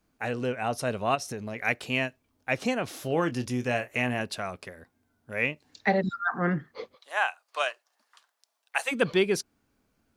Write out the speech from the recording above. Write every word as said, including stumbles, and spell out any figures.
I live outside of Austin. Like I can't, I can't afford to do that and have childcare, right? I didn't know that one. Yeah, but I think the biggest